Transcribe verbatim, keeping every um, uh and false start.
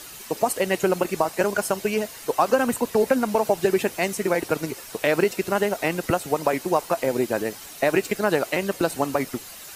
तो first N natural number की बात करें उनका सम तो ये है। तो अगर हम इसको total number of observation N से डिवाइड कर देंगे तो एवरेज कितना आ जाएगा, N plus one by two आपका एवरेज आ जाएगा। एवरेज कितना आ जाएगा, N plus one by two.